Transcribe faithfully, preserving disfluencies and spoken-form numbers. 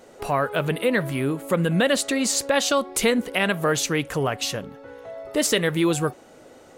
part of an interview from the ministry's special tenth anniversary collection. This interview was recorded